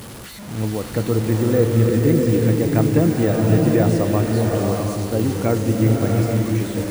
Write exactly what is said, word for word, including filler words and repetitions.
вот, которые предъявляют мне претензии, хотя контент я для тебя, собака, создаю каждый день по несколько часов.